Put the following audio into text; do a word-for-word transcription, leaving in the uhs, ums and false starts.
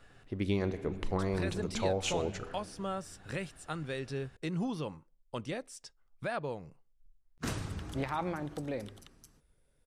He began to complain to the tall soldier. Osmers Rechtsanwälte in Husum. Und jetzt Werbung. Wir haben ein Problem.